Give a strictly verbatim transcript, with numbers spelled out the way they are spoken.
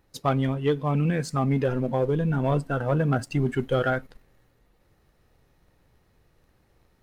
اسپانیا یک قانون اسلامی در مقابل نماز در حال مستی وجود دارد.